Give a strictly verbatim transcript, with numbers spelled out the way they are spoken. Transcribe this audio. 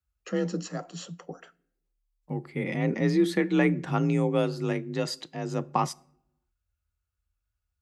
transits have to support. Okay. And as you said, like Dhan Yoga is like just as a past